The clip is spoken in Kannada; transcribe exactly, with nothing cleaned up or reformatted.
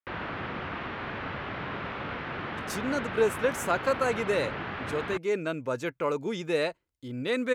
ಚಿನ್ನದ್ ಬ್ರೇಸ್ಲೆಟ್ ಸಖತ್ತಾಗಿದೆ, ಜೊತೆಗೆ ನನ್ ಬಜೆಟ್ಟೊಳಗೂ ಇದೆ. ಇನ್ನೇನ್ ಬೇಕು!